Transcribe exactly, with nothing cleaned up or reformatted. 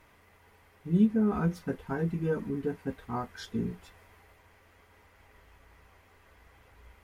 Liga als Verteidiger unter Vertrag steht.